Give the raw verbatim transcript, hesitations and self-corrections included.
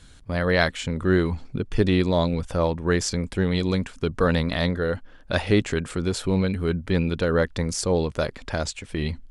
My reaction grew, the pity long withheld racing through me linked with a burning anger, a hatred for this woman who had been the directing soul of that catastrophe.